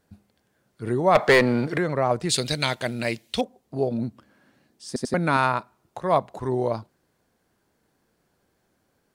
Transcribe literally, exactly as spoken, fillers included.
หรือว่าเป็นเรื่องราวที่สนทนากันในทุกวงเสวนาครอบครัว